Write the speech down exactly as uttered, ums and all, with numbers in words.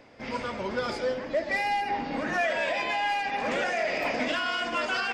मोठा भव्य असेल.